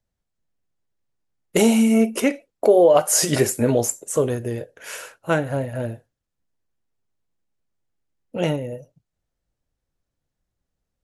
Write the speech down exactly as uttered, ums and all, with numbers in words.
ええ、結構暑いですね、もう、それで。はいはいはい。ええ